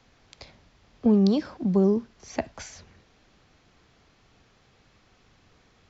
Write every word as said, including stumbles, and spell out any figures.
У них был секс.